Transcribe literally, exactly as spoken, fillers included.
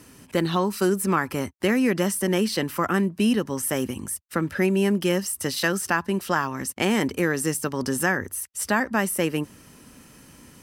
Then Whole Foods Market. They're your destination for unbeatable savings. From premium gifts to show-stopping flowers and irresistible desserts. Start by saving